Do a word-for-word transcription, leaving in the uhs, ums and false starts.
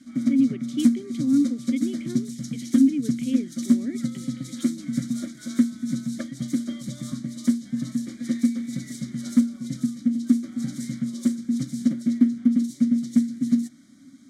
Then you would keep him till Uncle Sydney comes if somebody would pay his board, asked Virginia.